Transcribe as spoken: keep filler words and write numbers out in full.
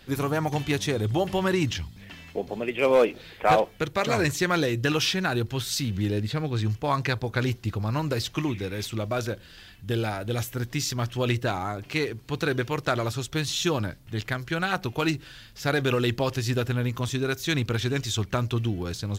Ritroviamo con piacere, buon pomeriggio. Buon pomeriggio a voi, ciao. Per, per parlare ciao. insieme a lei dello scenario possibile, diciamo così, un po' anche apocalittico, ma non da escludere sulla base della, della strettissima attualità, che potrebbe portare alla sospensione del campionato. Quali sarebbero le ipotesi da tenere in considerazione? I precedenti soltanto due, se non